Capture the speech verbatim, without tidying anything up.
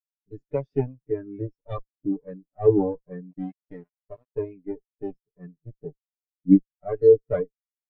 Discussion can last up to an hour and they can sometimes get tense and heated, with other sides